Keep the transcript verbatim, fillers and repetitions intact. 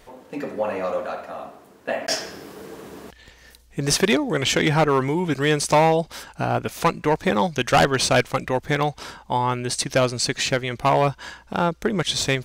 Think of one A auto dot com. Thanks. In this video, we're going to show you how to remove and reinstall uh, the front door panel, the driver's side front door panel on this two thousand six Chevy Impala. Uh, pretty much the same